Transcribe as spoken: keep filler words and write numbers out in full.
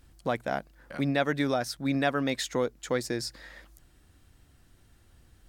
like that. Yeah. We never do less. We never make stro- choices